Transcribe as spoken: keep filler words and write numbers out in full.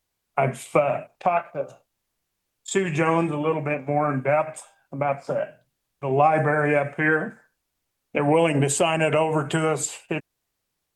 I've uh, talked to Sue Jones a little bit more in depth about the, the library up here. They're willing to sign it over to us